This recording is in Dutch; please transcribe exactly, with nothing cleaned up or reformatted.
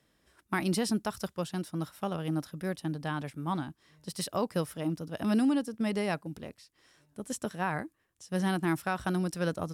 Maar in zesentachtig procent van de gevallen waarin dat gebeurt zijn de daders mannen. Dus het is ook heel vreemd dat we... En we noemen het het Medea-complex. Dat is toch raar? Dus we zijn het naar een vrouw gaan noemen terwijl het altijd